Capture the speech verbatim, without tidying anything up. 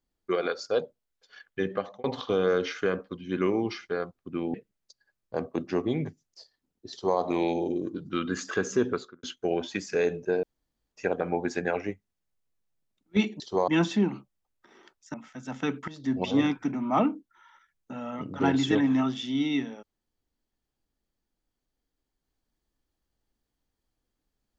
Je vais à la salle. Mais par contre, euh, je fais un peu de vélo, je fais un peu de, un peu de jogging, histoire de, de déstresser, parce que le sport aussi, ça aide à tirer de la mauvaise énergie. Oui, Histoire, bien sûr. Ça fait, ça fait plus de ouais, bien que de mal. Euh, bien Canaliser sûr. l'énergie. euh,